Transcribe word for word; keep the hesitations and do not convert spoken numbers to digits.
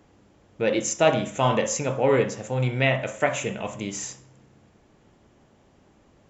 but its study found that Singaporeans have only met a fraction of this